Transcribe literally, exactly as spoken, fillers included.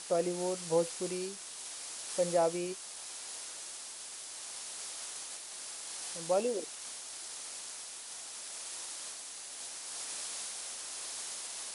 Tollywood, Bhojpuri, Punjabi, Bollywood.